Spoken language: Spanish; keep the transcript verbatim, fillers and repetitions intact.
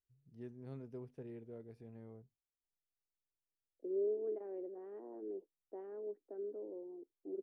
¿Y a dónde te gustaría ir de vacaciones, weón? Uh, la verdad me está gustando mucho